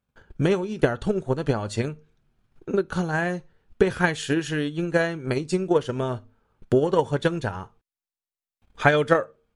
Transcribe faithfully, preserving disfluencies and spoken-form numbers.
没有一点痛苦的表情。那看来被害时是应该没经过什么搏斗和挣扎。还有这儿，